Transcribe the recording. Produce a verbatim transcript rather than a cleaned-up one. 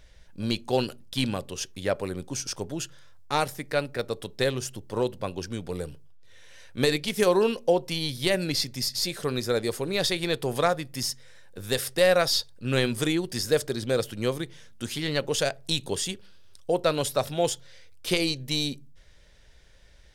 μυκών κύματος για πολεμικούς σκοπούς άρθηκαν κατά το τέλος του Πρώτου Παγκοσμίου Πολέμου. Μερικοί θεωρούν ότι η γέννηση της σύγχρονης ραδιοφωνίας έγινε το βράδυ της Δευτέρας Νοεμβρίου, της δεύτερης μέρας του Νιόβρη του χίλια εννιακόσια είκοσι, όταν ο σταθμός κέι ντι